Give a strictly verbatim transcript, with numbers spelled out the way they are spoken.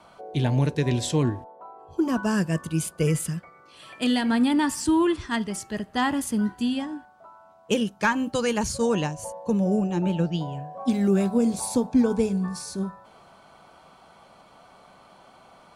y la muerte del sol. Una vaga tristeza. En la mañana azul, al despertar, sentía el canto de las olas como una melodía. Y luego el soplo denso.